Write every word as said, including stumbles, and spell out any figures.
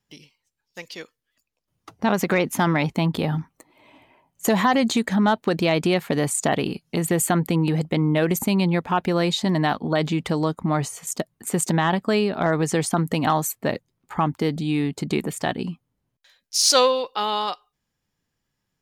Thank you. That was a great summary. Thank you. So how did you come up with the idea for this study? Is this something you had been noticing in your population and that led you to look more syst- systematically, or was there something else that prompted you to do the study? So uh,